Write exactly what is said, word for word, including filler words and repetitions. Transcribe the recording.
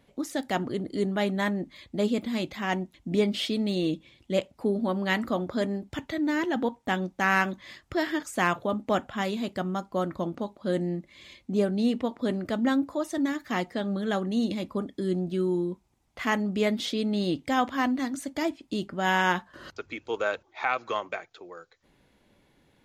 อุตสาหกรรมอื่นๆไว้นั้นได้เฮ็ดให้ทานเบียนชินีและคู่ร่วมงานของเพิ่นพัฒนาระบบต่างๆเพื่อรักษาความปลอดภัยให้กรรมกรของพวกเพิ่นเดี๋ยวนี้พวกเพิ่นกำลังโฆษณาขายเครื่องมือเหล่านี้ให้คนอื่นอยู่ท่านเบียนชินีกล่าวผ่านทาง Skype อีกว่า The people that have gone back to work